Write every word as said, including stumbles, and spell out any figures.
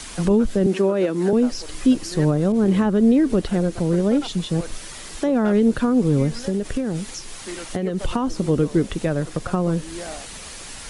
Both enjoy a moist peat soil and have a near-botanical relationship. They are incongruous in appearance and impossible to group together for color.